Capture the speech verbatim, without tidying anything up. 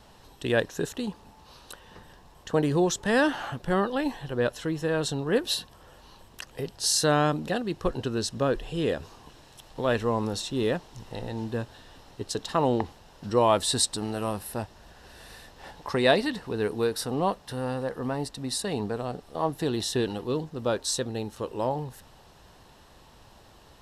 D eight fifty. twenty horsepower, apparently, at about three thousand revs. It's um, going to be put into this boat here later on this year, and uh, it's a tunnel drive system that I've uh, created. Whether it works or not, uh, that remains to be seen, but I, I'm fairly certain it will. The boat's seventeen foot long.